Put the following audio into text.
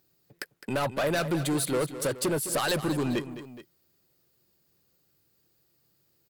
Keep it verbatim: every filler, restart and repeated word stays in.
నా pineapple juice లో చచ్చిన సాలెపురుగు ఉంది.